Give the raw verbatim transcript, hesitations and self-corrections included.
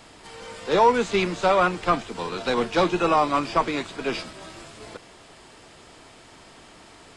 They always seemed so uncomfortable as they were jolted along on shopping expeditions.